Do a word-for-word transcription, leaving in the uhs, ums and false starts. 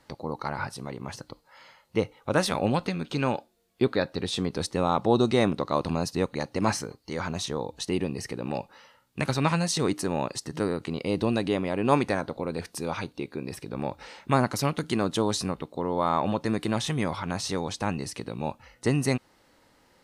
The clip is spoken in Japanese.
ところから始まりましたと。で、私は表向きのよくやってる趣味としては、ボードゲームとかを友達とよくやってますっていう話をしているんですけども、なんかその話をいつもしてた時に、えー、どんなゲームやるのみたいなところで普通は入っていくんですけども、まあなんかその時の上司のところは表向きの趣味を話をしたんですけども、全然